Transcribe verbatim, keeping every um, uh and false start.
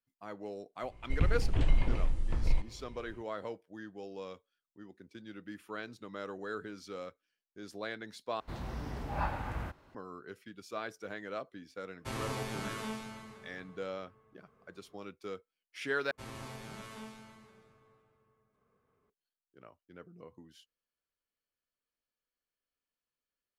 I will. I, I'm going to miss him. You know, he's, he's somebody who I hope we will uh, we will continue to be friends, no matter where his uh, his landing spot, or if he decides to hang it up. He's had an incredible career, and uh, yeah, I just wanted to share that. You know, you never know who's